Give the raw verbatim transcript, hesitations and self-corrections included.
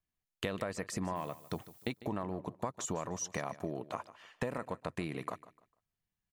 Keltaiseksi maalattu, ikkunaluukut paksua ruskeaa puuta, terrakottatiilikot.